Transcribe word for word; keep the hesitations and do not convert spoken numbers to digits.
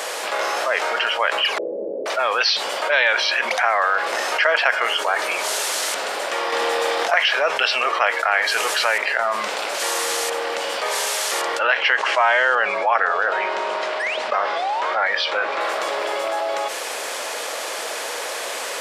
Wait, which is which? Oh, this. Oh yeah, this is hidden power. Try attack was lacking. Actually, that doesn't look like ice. It looks like um, electric, fire, and water. Really, not ice, but.